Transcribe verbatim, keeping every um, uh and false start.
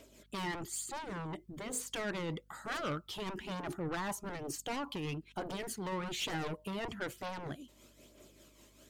And soon, this started her campaign of harassment and stalking against Lori Show and her family.